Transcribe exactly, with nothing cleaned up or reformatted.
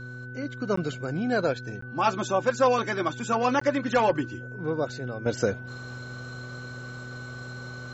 هیچ کدام دشمنی نداشتیم. ما از مسافر سوال کردیم، از تو سوال نکردیم که جواب میدی. ببخشید عامر صاحب.